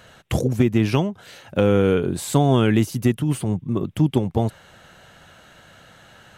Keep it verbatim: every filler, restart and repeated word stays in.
trouver des gens. Euh, sans les citer tous, on, tout on pense